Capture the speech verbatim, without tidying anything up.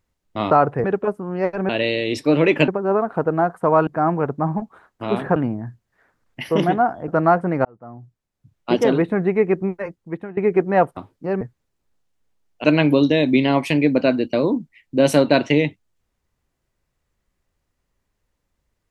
हाँ। तार थे मेरे पास यार। अरे इसको थोड़ी मेरे खत पास ज्यादा ना खतरनाक सवाल काम करता हूँ, कुछ हाँ। खल नहीं है। तो मैं ना एक खतरनाक से निकालता हूँ। हाँ ठीक है, चल। विष्णु जी के कितने विष्णु जी के कितने अव- हाँ, यार। खतरनाक बोलते हैं, बिना ऑप्शन के बता देता हूँ। दस अवतार थे।